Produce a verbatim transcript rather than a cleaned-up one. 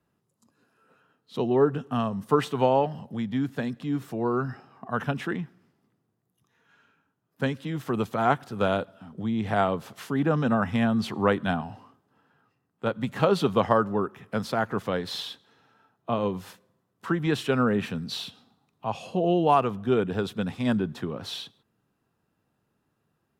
So, Lord, um, first of all, we do thank you for our country. Thank you for the fact that we have freedom in our hands right now. That because of the hard work and sacrifice of previous generations, a whole lot of good has been handed to us.